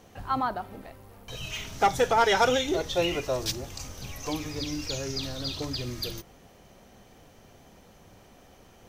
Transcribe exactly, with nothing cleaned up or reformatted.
आमादा हो गए। कब से तोहार यार हुई? अच्छा ये बताओ भैया कौन सी जमीन का है ये न्यायालय, कौन जमीन का?